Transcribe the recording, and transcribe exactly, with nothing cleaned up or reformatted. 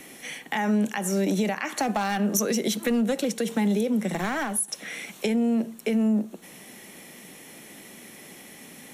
Ähm, also jede Achterbahn. So, ich, ich bin wirklich durch mein Leben gerast in... in